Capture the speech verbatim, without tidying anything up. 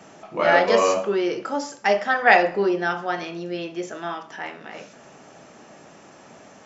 ya just screw it cause I can't write a good enough one anyway this amount of time like